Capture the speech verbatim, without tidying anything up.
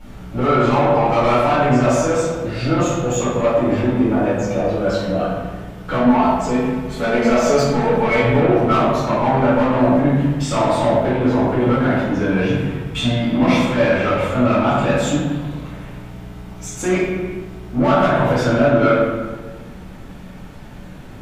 Deux autres, on devrait faire l'exercice juste pour se protéger des maladies cardiovasculaires. Comme moi, tu sais, tu fais l'exercice pour, pour être beau, non, c'est pas bon, mais pas non plus. Puis son, son pire, son pire là quand il les allergies. Puis moi, je ferais, je ferais une remarque là-dessus. Tu sais, moi, en tant que professionnel, là,